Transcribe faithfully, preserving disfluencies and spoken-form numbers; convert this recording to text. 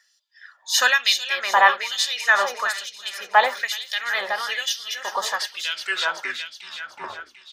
Solamente, Solamente para algunos aislados puestos municipales resultaron elegidos unos pocos aspirantes.